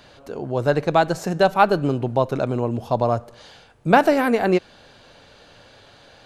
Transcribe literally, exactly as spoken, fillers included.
وذلك بعد استهداف عدد من ضباط الأمن والمخابرات. ماذا يعني أن